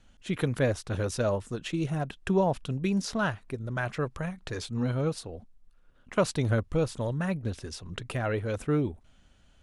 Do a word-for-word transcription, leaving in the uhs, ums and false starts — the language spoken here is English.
She confessed to herself that she had too often been slack in the matter of practice and rehearsal, trusting her personal magnetism to carry her through.